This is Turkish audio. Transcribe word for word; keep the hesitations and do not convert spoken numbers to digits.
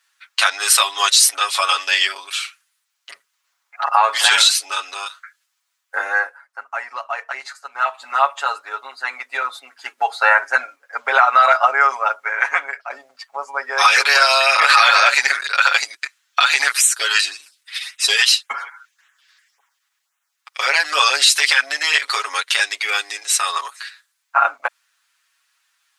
Kendini savunma açısından falan da iyi olur. Abi güç sen, açısından da. E, sen ayıla, ay, ayı çıksa ne yapacağız, ne yapacağız diyordun. Sen gidiyorsun kickboksa yani. Sen belanı ar- arıyorsun zaten. Ayının çıkmasına gerek yok. Hayır ya. aynı, aynı, aynı psikoloji. Şey. Önemli olan işte kendini korumak, kendi güvenliğini sağlamak. Abi ben